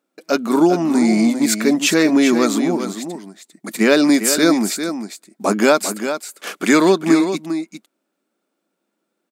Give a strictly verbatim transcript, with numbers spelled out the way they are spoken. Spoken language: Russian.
огромные и нескончаемые возможности, материальные ценности, богатство, природные и